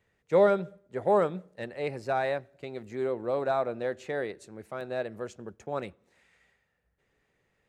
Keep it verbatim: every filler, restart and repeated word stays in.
Joram, Jehoram and Ahaziah, king of Judah, rode out on their chariots, and we find that in verse number twenty.